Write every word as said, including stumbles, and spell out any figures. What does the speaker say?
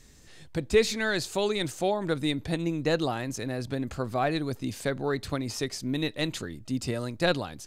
Petitioner is fully informed of the impending deadlines and has been provided with the February twenty-sixth minute entry detailing deadlines.